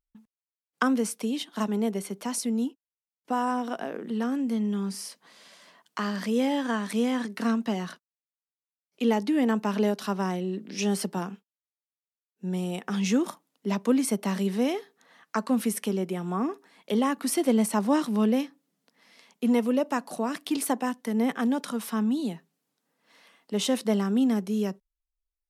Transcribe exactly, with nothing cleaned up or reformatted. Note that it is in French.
un vestige ramené des États-Unis par l'un de nos arrière-arrière-grands-pères. Il a dû en parler au travail, je ne sais pas. Mais un jour, la police est arrivée, a confisqué les diamants et l'a accusé de les avoir volés. Il ne voulait pas croire qu'ils appartenaient à notre famille. Le chef de la mine a dit